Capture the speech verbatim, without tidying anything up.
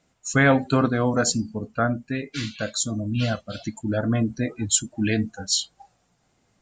Fue autor de obras importante en taxonomía, particularmente en suculentas.